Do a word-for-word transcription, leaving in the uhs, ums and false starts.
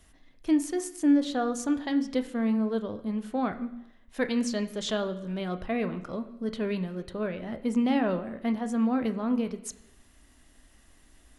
consists in the shells sometimes differing a little in form. For instance, the shell of the male periwinkle, Littorina littoria, is narrower and has a more elongated spine.